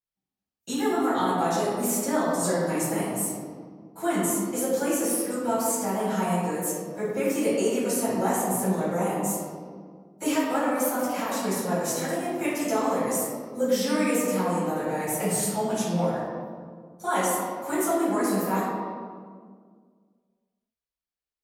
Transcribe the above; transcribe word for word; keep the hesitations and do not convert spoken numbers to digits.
Even when we're on a budget, we still deserve nice things. Quince is a place to scoop up stunning high-end goods for fifty to eighty percent less than similar brands. They have buttery soft cashmere sweaters starting at fifty dollars, luxurious Italian leather bags, and so much more. Plus, Quince only works with fat